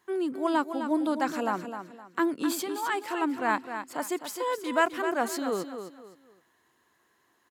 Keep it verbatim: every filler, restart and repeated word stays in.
आंनि गलाखौ बन्द दाखालाम। आं इसेल' आय खालामग्रा सासे फिसा बिबार फानग्रासो।